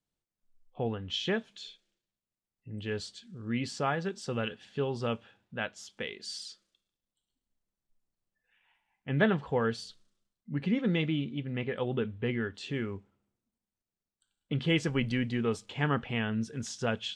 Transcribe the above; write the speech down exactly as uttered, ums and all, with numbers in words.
hold in Shift, and just resize it so that it fills up that space. And then, of course, we could even maybe even make it a little bit bigger too, in case if we do do those camera pans and such